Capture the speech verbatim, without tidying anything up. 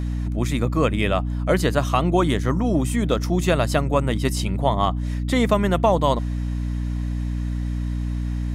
不是一个个例了，而且在韩国也是陆续的出现了相关的一些情况啊。这一方面的报道呢